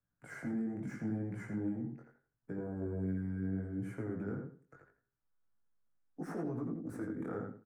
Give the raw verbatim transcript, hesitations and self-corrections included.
Düşüneyim, düşüneyim, düşüneyim. Ee, şöyle. UFO'ların mesela yani